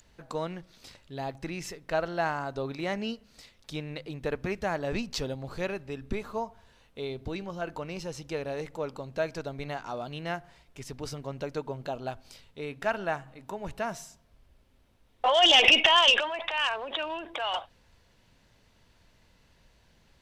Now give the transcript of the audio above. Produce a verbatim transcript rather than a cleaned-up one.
con la actriz Carla Dogliani, quien interpreta a la Bicho, la mujer del Pejo. Eh, pudimos dar con ella, así que agradezco el contacto también a, a Vanina, que se puso en contacto con Carla. Eh, Carla, ¿cómo estás? Hola, ¿qué tal? ¿Cómo estás? Mucho gusto.